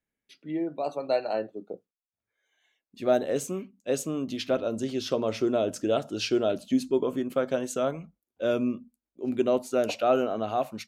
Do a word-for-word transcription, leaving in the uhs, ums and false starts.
Spiel, was waren deine Eindrücke? Ich war in Essen. Essen, die Stadt an sich ist schon mal schöner als gedacht. Ist schöner als Duisburg auf jeden Fall, kann ich sagen. Ähm, um genau zu sein, Stadion an der Hafen,